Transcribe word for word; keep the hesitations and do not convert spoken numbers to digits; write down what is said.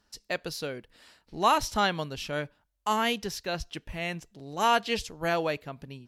episode. Last time on the show, I discussed Japan's largest railway company,